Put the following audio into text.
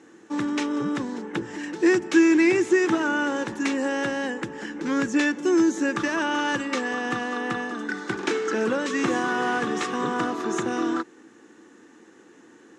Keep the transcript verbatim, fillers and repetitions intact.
इतनी सी बात है, मुझे तुमसे प्यार है, चलो जी यार साफ साफ।